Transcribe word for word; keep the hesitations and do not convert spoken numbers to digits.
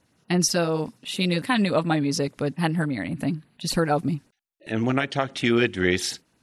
And so she knew, kind of knew of my music, but hadn't heard me or anything. Just heard of me. And when I talked to you, Idris,